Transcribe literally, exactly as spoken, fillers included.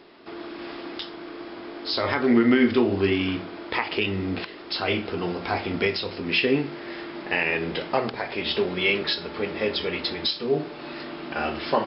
So having removed all the packing tape and all the packing bits off the machine and unpackaged all the inks and the print heads ready to install, uh, the front